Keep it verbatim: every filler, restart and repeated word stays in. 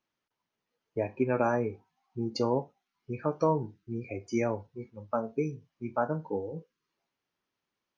อยากกินอะไร มีโจ๊ก มีข้าวต้ม มีไข่เจียว มีขนมปังปิ้ง มีปาต๊องโก๋